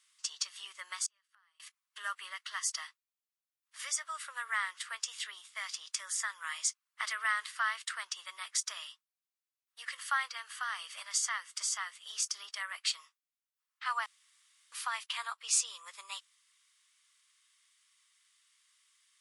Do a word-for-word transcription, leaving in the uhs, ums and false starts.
T to view the Messier five globular cluster. Visible from around twenty-three thirty till sunrise, at around five twenty the next day. You can find M five in a south to southeasterly direction. However, M five cannot be seen with the naked